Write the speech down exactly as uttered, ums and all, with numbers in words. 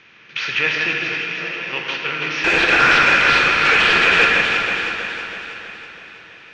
suggested helps only certain aspects of Christian faith.